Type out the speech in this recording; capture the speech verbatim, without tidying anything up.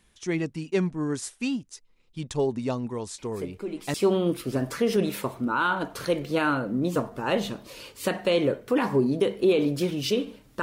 straight at the emperor's feet. He told the young girl's story. Cette collection, sous un très joli format, très bien mise en page, s'appelle Polaroid et elle est dirigée